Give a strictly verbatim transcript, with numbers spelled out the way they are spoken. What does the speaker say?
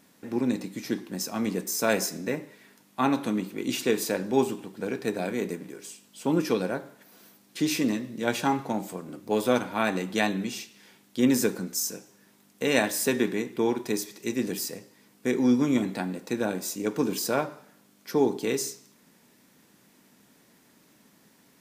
Burun eti küçültmesi ameliyatı sayesinde anatomik ve işlevsel bozuklukları tedavi edebiliyoruz. Sonuç olarak kişinin yaşam konforunu bozar hale gelmiş geniz akıntısı, eğer sebebi doğru tespit edilirse ve uygun yöntemle tedavisi yapılırsa çoğu kez